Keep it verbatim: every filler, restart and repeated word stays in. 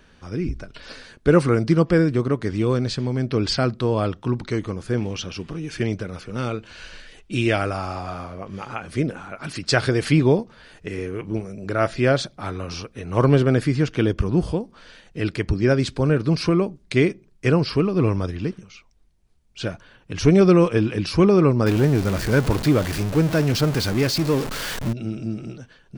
Madrid y tal. Pero Florentino Pérez yo creo que dio en ese momento el salto al club que hoy conocemos, a su proyección internacional y a la, a, en fin, a, al fichaje de Figo, eh, gracias a los enormes beneficios que le produjo el que pudiera disponer de un suelo que era un suelo de los madrileños. O sea, el sueño de lo, el, el suelo de los madrileños de la Ciudad Deportiva, que cincuenta años antes había sido